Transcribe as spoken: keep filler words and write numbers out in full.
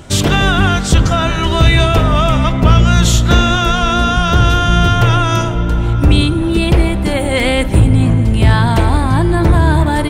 Min yine de senin yanına var.